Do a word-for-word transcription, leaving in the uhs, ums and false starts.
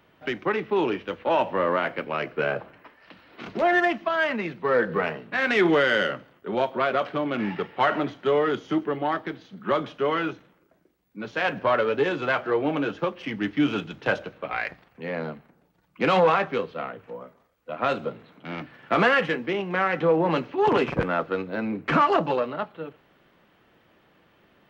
It'd be pretty foolish to fall for a racket like that. Where do they find these bird brains? Anywhere. They walk right up to them in department stores, supermarkets, drugstores. And the sad part of it is that after a woman is hooked, she refuses to testify. Yeah. You know who I feel sorry for? The husbands. Uh. Imagine being married to a woman foolish enough and, and gullible enough to